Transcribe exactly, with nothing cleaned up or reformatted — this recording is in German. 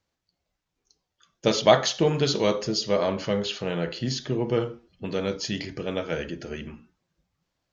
Das Wachstum des Ortes war anfangs von einer Kiesgrube und einer Ziegelbrennerei getrieben.